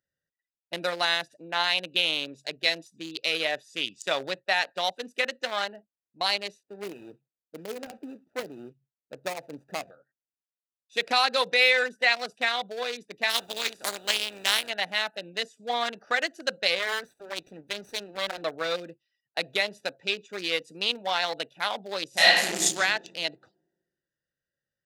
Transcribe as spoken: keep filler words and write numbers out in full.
in their last nine games against the A F C. So with that, Dolphins get it done, minus three. It may not be pretty, but Dolphins cover. Chicago Bears, Dallas Cowboys. The Cowboys are laying nine and a half in this one. Credit to the Bears for a convincing win on the road against the Patriots. Meanwhile, the Cowboys had to scratch and